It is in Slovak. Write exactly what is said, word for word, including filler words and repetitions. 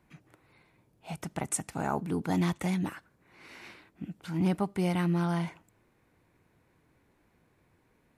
Je to predsa tvoja obľúbená téma. To nepopieram, ale